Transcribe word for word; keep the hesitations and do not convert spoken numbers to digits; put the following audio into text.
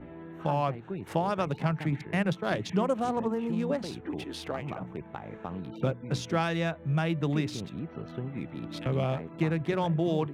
five, five other countries and Australia. It's not available in the U S, which is strange enough. But Australia made the list. So uh, get, a, get on board